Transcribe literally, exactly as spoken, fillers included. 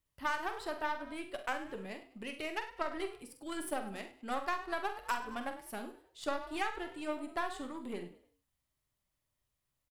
अठारहम शताब्दीक अंत में ब्रिटेनक पब्लिक स्कूल सब में नौका क्लबक आगमनक संग शौकिया प्रतियोगिता शुरू भेल।